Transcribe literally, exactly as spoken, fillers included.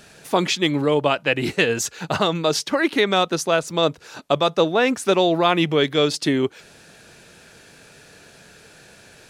functioning robot that he is. Um, a story came out this last month about the lengths that old Ronnie Boy goes to